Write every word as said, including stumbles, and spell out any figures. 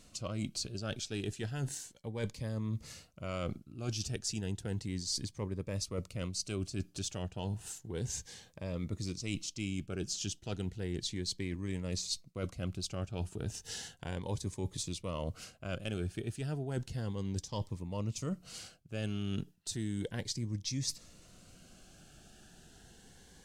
tight is actually, if you have a webcam, uh, Logitech C nine twenty is, is probably the best webcam still to, to start off with, um, because it's H D, but it's just plug and play, it's U S B, really nice webcam to start off with, um, autofocus as well. Uh, anyway, if, if you have a webcam on the top of a monitor, then to actually reduce